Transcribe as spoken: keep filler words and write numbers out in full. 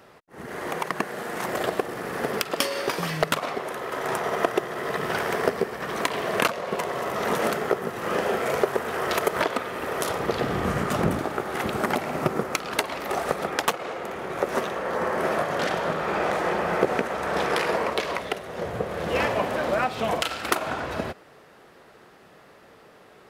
Chance.